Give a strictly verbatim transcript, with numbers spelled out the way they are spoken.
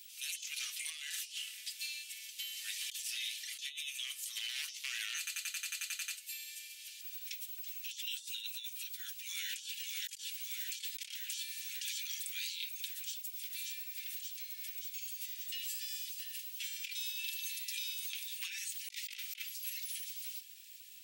After the fires, we'll remove the retaining knot for the lower sprayer. Just loosen that nut with a pair of pliers, pliers, pliers, pliers, pliers. Take it off by hand.